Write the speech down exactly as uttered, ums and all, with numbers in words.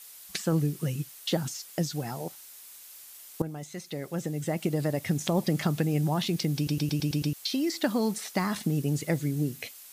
absolutely just as well. When my sister was an executive at a consulting company in Washington, D C, she used to hold staff meetings every week.